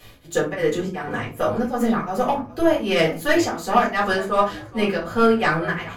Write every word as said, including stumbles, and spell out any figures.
准备的就是羊奶粉。我那时候才想到说，哦，对耶，所以小时候人家不是说那个喝羊奶